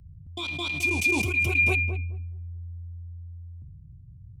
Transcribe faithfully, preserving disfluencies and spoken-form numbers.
One, one, two, two, three, three, three.